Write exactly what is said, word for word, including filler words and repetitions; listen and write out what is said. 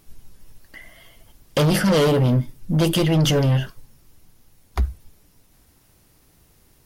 El hijo de Irving, Dick Irving júnior